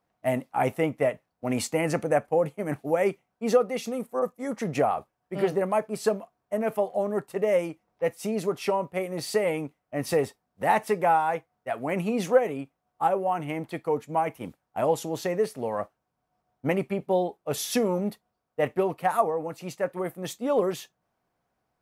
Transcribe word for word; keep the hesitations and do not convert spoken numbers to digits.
And I think that when he stands up at that podium, in a way, he's auditioning for a future job, because mm. there might be some N F L owner today that sees what Sean Payton is saying and says, that's a guy that when he's ready, I want him to coach my team. I also will say this, Laura. Many people assumed that Bill Cowher, once he stepped away from the Steelers,